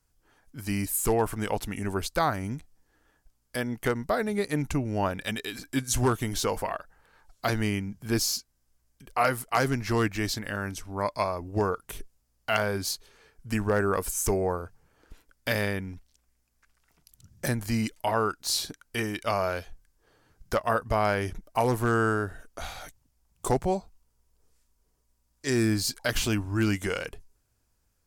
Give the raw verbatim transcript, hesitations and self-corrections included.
the Thor from the Ultimate Universe dying and combining it into one, and it's, it's working so far. I mean, this I've I've enjoyed Jason Aaron's uh, work as the writer of Thor, and and the art, it, uh, the art by Oliver uh, Kopel is actually really good.